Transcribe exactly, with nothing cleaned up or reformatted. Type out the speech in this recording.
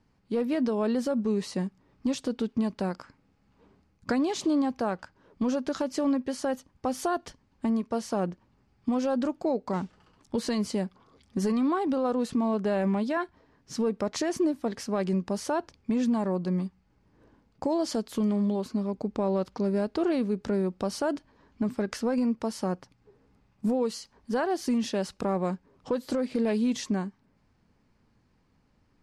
Я ведаў, але забыўся. Нешта тут не так. Канешне, не так. Можа, ты хацеў напісаць «пасад», а не «пасад». Можа, адрукоўка. У сэнсе «Занимай, Беларусь молодая моя, свой пачэсны Volkswagen Passat між народамі». Колас адсунуў млоснага купалу ад клавіатуры і выправіў «Passat» на Volkswagen Passat. Вось, зараз іншая справа, хоць трохі лагічна.